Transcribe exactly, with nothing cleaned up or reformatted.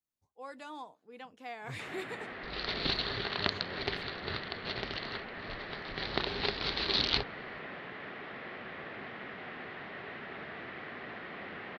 Or don't. We don't care.